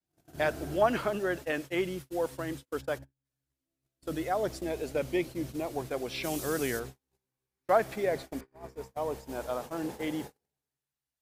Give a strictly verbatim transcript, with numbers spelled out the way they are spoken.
at one hundred eighty-four frames per second. So the AlexNet is that big, huge network that was shown earlier. DrivePX can process AlexNet at one hundred eighty